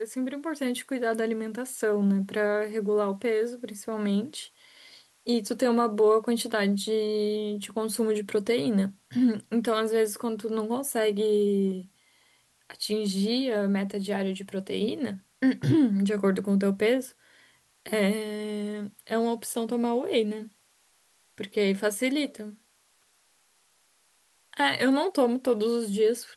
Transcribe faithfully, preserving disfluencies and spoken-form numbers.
É sempre importante cuidar da alimentação, né, pra regular o peso, principalmente, e tu ter uma boa quantidade de de consumo de proteína. Então, às vezes, quando tu não consegue atingir a meta diária de proteína, de acordo com o teu peso, é é uma opção tomar whey, né, porque aí facilita. É, eu não tomo todos os dias,